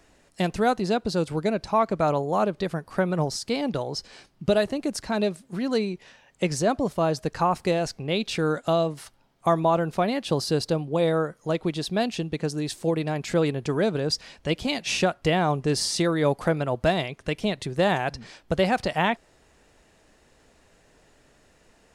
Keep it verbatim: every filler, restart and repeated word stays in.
And throughout these episodes, we're going to talk about a lot of different criminal scandals, but I think it's kind of really exemplifies the Kafkaesque nature of our modern financial system where, like we just mentioned, because of these forty-nine trillion of derivatives, they can't shut down this serial criminal bank. They can't do that, mm-hmm. but they have to act